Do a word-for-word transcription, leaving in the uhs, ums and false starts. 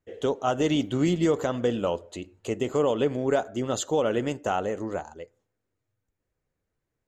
Aderì Duilio Cambellotti, che decorò le mura di una scuola elementare rurale.